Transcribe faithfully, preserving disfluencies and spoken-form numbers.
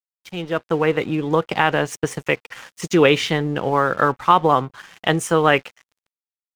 change up the way that you look at a specific situation or or problem. And so like